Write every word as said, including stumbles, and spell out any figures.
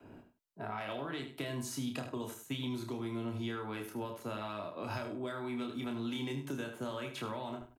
Uh, I already can see a couple of themes going on here with what, uh, how, where we will even lean into that uh, later on.